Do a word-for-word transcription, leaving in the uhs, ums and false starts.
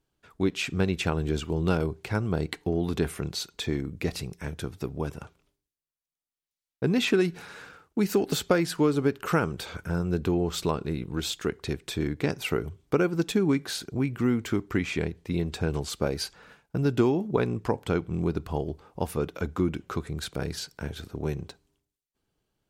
which many challengers will know can make all the difference to getting out of the weather. Initially, we thought the space was a bit cramped and the door slightly restrictive to get through, but over the two weeks we grew to appreciate the internal space, and the door, when propped open with a pole, offered a good cooking space out of the wind.